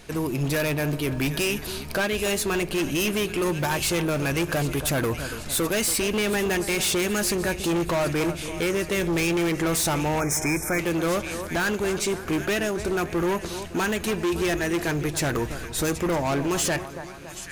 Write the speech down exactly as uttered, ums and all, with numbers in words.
Injure అయినందుకే బీకి కానీ guys మనకి ఈ వీక్ లో బ్యాక్ సైడ్ లో ఉన్నది కనిపించాడు. సో గైస్ సీన్ ఏమైందంటే షేమస్ ఇంకా కింగ్ కార్బిన్ ఏదైతే మెయిన్ ఈవెంట్ లో సమోన్ స్ట్రీట్ ఫైట్ ఉందో దాని గురించి ప్రిపేర్ అవుతున్నప్పుడు మనకి బీకి అనేది కనిపించాడు. సో ఇప్పుడు ఆల్మోస్ట్